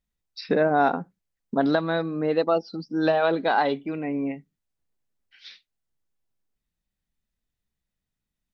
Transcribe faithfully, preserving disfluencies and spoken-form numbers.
अच्छा, मतलब मैं मेरे पास उस लेवल का आईक्यू नहीं है।